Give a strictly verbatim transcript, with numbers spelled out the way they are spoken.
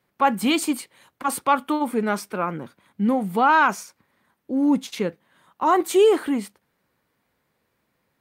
по десять паспортов иностранных. Но вас учат. Антихрист.